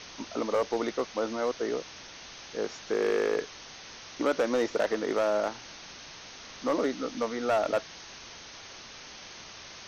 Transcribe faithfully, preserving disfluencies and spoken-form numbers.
alumbrado público, como es nuevo, te digo. Este, y bueno, también me distraje, iba, no lo vi, no, no vi la, la